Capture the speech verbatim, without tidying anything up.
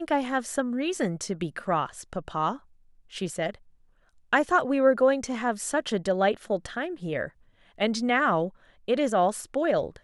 think I have some reason to be cross, Papa," she said. "I thought we were going to have such a delightful time here, and now it is all spoiled."